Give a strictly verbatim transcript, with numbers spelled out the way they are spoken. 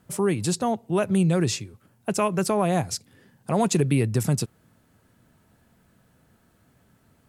referee. Just don't let me notice you. That's all. That's all I ask. I don't want you to be a defensive